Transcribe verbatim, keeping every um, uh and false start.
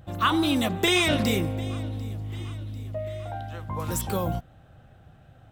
I'm in a building. Let's go.